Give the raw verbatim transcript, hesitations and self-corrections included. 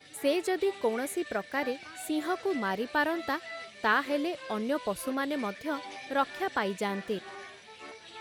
ସେ ଯଦି କୌଣସି ପ୍ରକାରେ ସିଂହକୁ ମାରିପାରନ୍ତା, ତା ହେଲେ ଅନ୍ୟ ପଶୁମାନେ ମଧ୍ୟ ରକ୍ଷା ପାଇଯାନ୍ତେ ।